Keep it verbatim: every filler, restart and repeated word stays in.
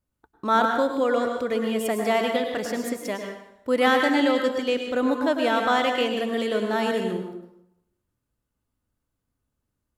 Marco polo തുടങ്ങിയ സഞ്ചാരികൾ പ്രശംസിച്ച പുരാതന ലോകത്തിലെ പ്രമുഖ വ്യാപാര കേന്ദ്രങ്ങളിലൊന്നായിരുന്നു